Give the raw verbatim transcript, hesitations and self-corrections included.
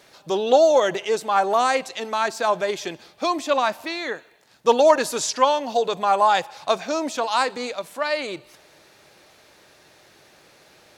The Lord is my light and my salvation. Whom shall I fear? The Lord is the stronghold of my life. Of whom shall I be afraid?